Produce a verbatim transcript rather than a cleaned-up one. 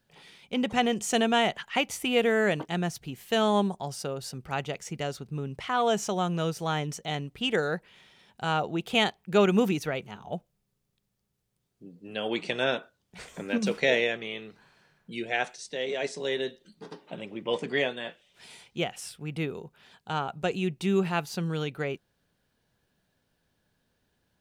Independent cinema at Heights Theater and M S P Film, also some projects he does with Moon Palace along those lines. And Peter, uh, we can't go to movies right now. No, we cannot. And that's okay. I mean, you have to stay isolated. I think we both agree on that. Yes, we do. Uh, but you do have some really great